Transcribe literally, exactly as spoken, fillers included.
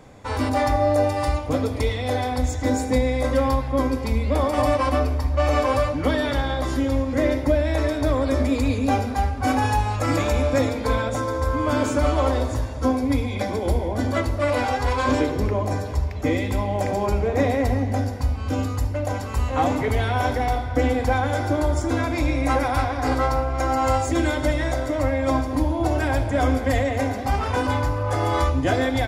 Cuando quieras que esté yo contigo, no hallarás ni un recuerdo de mí, ni tendrás más amores conmigo. Seguro que no volveré, aunque me haga pedazos la vida. Si una vez con locura te amé, ya debía